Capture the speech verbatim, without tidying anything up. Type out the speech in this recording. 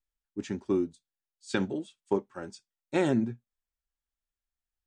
which includes symbols, footprints, and